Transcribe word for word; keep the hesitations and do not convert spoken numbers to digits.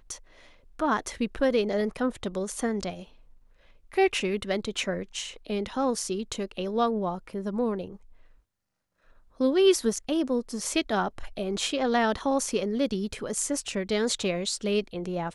but we put in an uncomfortable Sunday. Gertrude went to church, and Halsey took a long walk in the morning. Louise was able to sit up, and she allowed Halsey and Liddy to assist her downstairs late in the afternoon.